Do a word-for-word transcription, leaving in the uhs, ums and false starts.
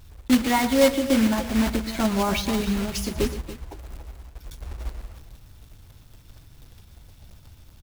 He graduated in mathematics from Warsaw University.